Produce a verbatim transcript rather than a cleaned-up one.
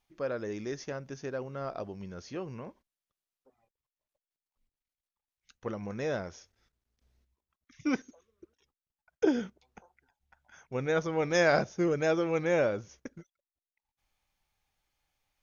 para la iglesia antes era una abominación, ¿no? Por las monedas. Monedas son monedas, monedas son monedas.